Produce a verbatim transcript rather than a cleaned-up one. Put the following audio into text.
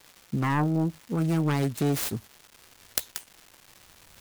na ọnwụ onye nwe anyị Jesu.